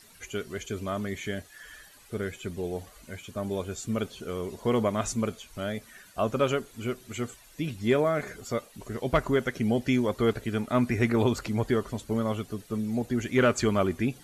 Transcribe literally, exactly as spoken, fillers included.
ešte, ešte známejšie, ktoré ešte bolo, ešte tam bola, že smrť, choroba na smrť, hej. Ale teda, že, že, že v tých dielách sa akože opakuje taký motív, a to je taký ten anti-hegelovský motív, ako som spomínal, že to ten motív, že iracionality.